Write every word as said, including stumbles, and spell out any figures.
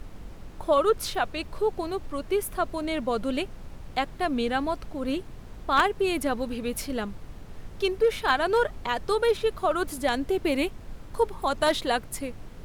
খরচ সাপেক্ষ কোনও প্রতিস্থাপনের বদলে একটা মেরামত করেই পার পেয়ে যাব ভেবেছিলাম, কিন্তু সারানোর এত বেশি খরচ জানতে পেরে খুব হতাশ লাগছে।